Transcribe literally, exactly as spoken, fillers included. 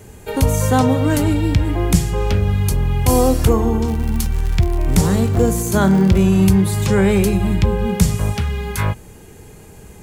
the summer rain, or go like a sunbeam stray